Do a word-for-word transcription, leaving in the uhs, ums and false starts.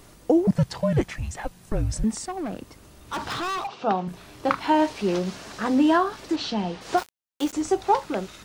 All the toiletries have frozen solid. Apart from the perfume and the aftershave. But is this a problem?